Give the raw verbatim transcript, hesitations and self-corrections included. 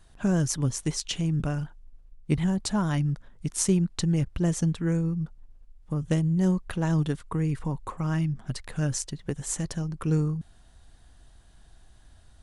Hers was this chamber. In her time it seemed to me a pleasant room, for then no cloud of grief or crime had cursed it with a settled gloom.